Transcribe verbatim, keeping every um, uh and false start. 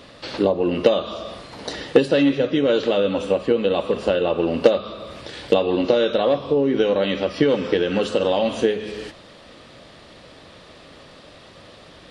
la voluntad. Esta iniciativa es la demostración de la fuerza de la voluntad, la voluntad de trabajo y de organización que demuestra la ONCE